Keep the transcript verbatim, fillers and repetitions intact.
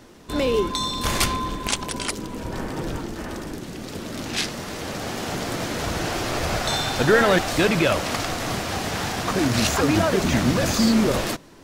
Me. Adrenaline, good to go. Crazy son of a bitch, you're messing me up.